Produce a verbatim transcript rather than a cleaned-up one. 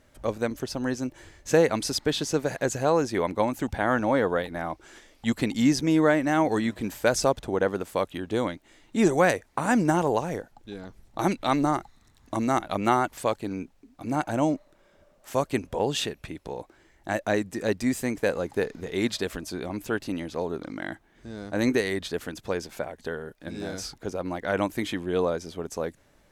of them for some reason, say, I'm suspicious of as hell as you. I'm going through paranoia right now. You can ease me right now, or you can fess up to whatever the fuck you're doing. Either way, I'm not a liar. Yeah. I'm I'm not. I'm not. I'm not fucking, I'm not, I don't fucking bullshit people. I, I, do, I do think that, like, the, the age difference, I'm thirteen years older than Mare. Yeah. I think the age difference plays a factor in yeah. this, because I'm like, I don't think she realizes what it's like